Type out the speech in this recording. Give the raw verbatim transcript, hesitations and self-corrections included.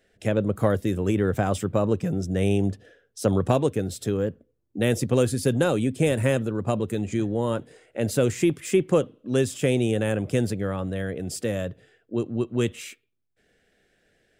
Kevin McCarthy, the leader of House Republicans, named some Republicans to it. Nancy Pelosi said, no, you can't have the Republicans you want. And so she she put Liz Cheney and Adam Kinzinger on there instead, w- w- which